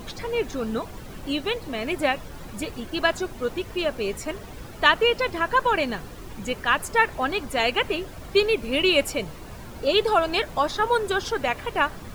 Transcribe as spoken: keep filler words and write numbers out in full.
অনুষ্ঠানের জন্য event manager যে ইতিবাচক প্রতিক্রিয়া পেয়েছেন তাতে এটা ঢাকা পড়ে না যে কাজটার অনেক জায়গাতেই তিনি ধেড়িয়েছেন। এই ধরনের অসামঞ্জস্য দেখাটা